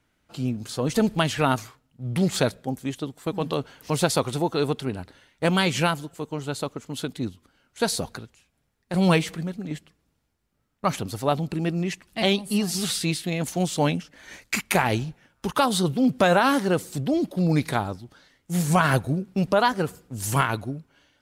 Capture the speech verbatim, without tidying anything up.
que inversão. Isto é muito mais grave, de um certo ponto de vista, do que foi com, com José Sócrates. Eu vou, eu vou terminar. É mais grave do que foi com José Sócrates, no sentido. José Sócrates era um ex-primeiro-ministro. Nós estamos a falar de um primeiro-ministro é em exercício e em funções que cai por causa de um parágrafo, de um comunicado vago, um parágrafo vago,